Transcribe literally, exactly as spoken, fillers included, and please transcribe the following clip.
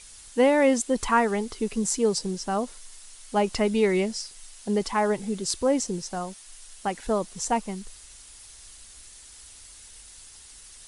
There is the tyrant who conceals himself, like Tiberius, and the tyrant who displays himself, like Philip the Second.